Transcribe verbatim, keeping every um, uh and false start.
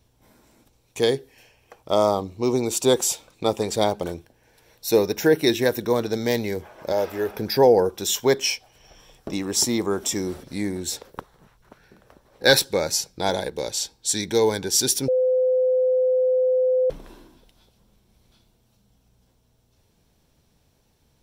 Okay, um, moving the sticks, nothing's happening. So the trick is you have to go into the menu of your controller to switch the receiver to use S bus, not I bus. So you go into System,